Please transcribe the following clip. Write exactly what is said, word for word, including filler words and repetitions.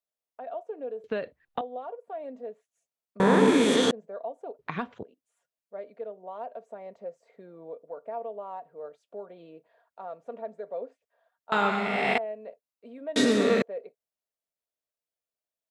I also noticed that a lot of scientists, they're also athletes, right? You get a lot of scientists who work out a lot, who are sporty. Um, sometimes they're both. Um, and you mentioned that it